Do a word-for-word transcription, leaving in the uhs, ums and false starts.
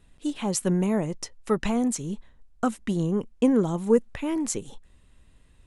He has the merit, for Pansy, of being in love with Pansy.